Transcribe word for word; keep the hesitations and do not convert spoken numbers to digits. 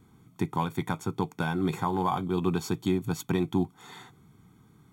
ty kvalifikace top deset. Michal Novák byl do deseti ve sprintu.